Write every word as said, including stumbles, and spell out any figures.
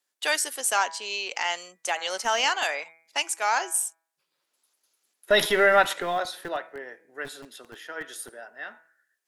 Joseph Versace and Daniel Italiano. Thanks, guys. Thank you very much, guys. I feel like we're residents of the show just about now.